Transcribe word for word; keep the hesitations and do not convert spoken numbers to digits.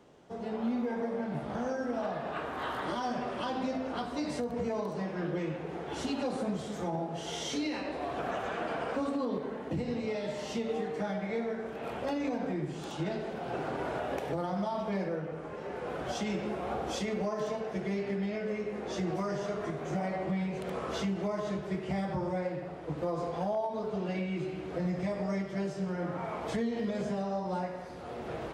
Than you've ever even heard of. I, I get, I fix her pills every week. She does some strong shit. Those little piddly ass shit you're trying to give her, that ain't gonna do shit. But I'm not bitter. She, she worshipped the gay community. She worshipped the drag queens. She worshipped the cabaret because all of the ladies in the cabaret dressing room treated Miss Ella like